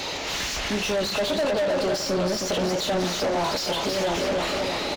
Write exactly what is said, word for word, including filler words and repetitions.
Джой, скажи, когда родился министр иностранных дел Сергей Лавров?